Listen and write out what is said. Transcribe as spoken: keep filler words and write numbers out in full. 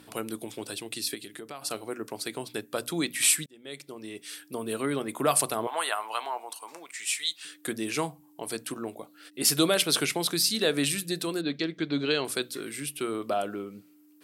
problème de confrontation qui se fait quelque part, c'est qu'en fait le plan séquence n'aide pas tout et tu suis des mecs dans des, dans des rues, dans des couloirs, enfin t'as un moment, il y a un, vraiment un ventre mou où tu suis que des gens en fait tout le long quoi. Et c'est dommage parce que je pense que s'il avait juste détourné de quelques degrés en fait, juste euh, bah le...